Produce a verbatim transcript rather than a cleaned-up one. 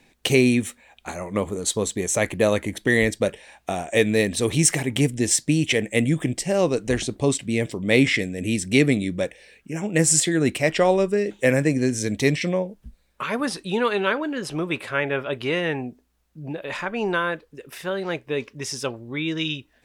cave. I don't know if that's supposed to be a psychedelic experience, but, uh, and then, so he's got to give this speech, and, and you can tell that there's supposed to be information that he's giving you, but you don't necessarily catch all of it. And I think this is intentional. I was, you know, and I went to this movie kind of, again, having not feeling like the, this is a really